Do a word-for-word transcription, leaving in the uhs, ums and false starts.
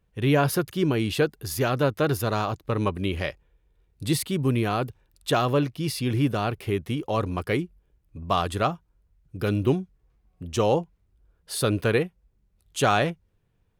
ریاست کی معیشت زیادہ تر زراعت پر مبنی ہے، جس کی بنیاد چاول کی سیڑھی دار کھیتی اور مکئی، باجرا، گندم، جو، سنترے، چائے۔